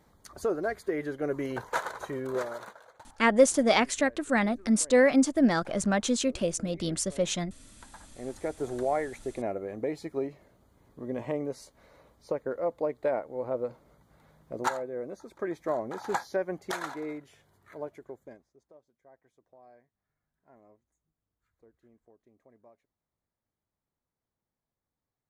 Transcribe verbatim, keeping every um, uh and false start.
So the next stage is going to be to uh, add this to the extract of rennet and stir into the milk as much as your taste may deem sufficient. And it's got this wire sticking out of it, and basically we're going to hang this sucker up like that. We'll have a, have a wire there, and this is pretty strong. This is seventeen gauge electrical fence. This stuff's at Tractor Supply, I don't know, thirteen, fourteen, twenty bucks.